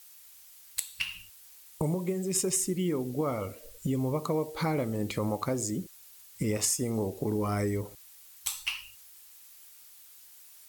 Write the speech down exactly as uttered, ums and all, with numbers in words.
Omugenzi Cecilia Ogwal ye mubaka wa Paalamenti omukazi eyasinga okulwayo.